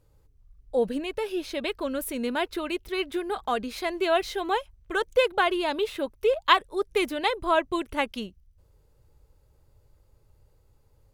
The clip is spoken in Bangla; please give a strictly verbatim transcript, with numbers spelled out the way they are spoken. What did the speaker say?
অভিনেতা হিসেবে কোনও সিনেমার চরিত্রের জন্য অডিশন দেওয়ার সময় প্রত্যেকবারই আমি শক্তি আর উত্তেজনায় ভরপুর থাকি।